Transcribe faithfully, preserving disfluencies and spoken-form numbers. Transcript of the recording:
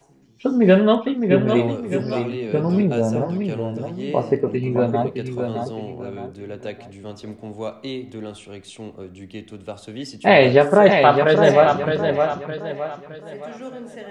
Se eu não me engano, não, se eu não me Vous engano, não, se eu não me parlez, vous engano, não. Se parlez eu euh, não me de engano, hasard de Posso calendrier, ser que eu esteja donc pendant enganado, les esteja quatre-vingts enganado, esteja ans euh, enganado. de l'attaque du vingtième convoi et de l'insurrection euh, du ghetto de Varsovie, si tu veux É, pas já para, já preservar, já preservar, já preservar, já preservar. C'est toujours une cérémonie.